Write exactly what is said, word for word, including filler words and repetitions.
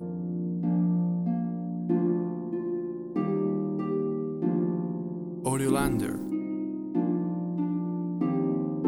Audiolander